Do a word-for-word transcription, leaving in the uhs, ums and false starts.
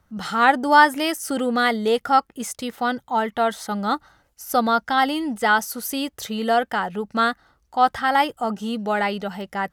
भारद्वाजले सुरुमा लेखक स्टिफन अल्टरसँग समकालीन जासुसी थ्रिलरका रूपमा कथालाई अघि बढाइरहेका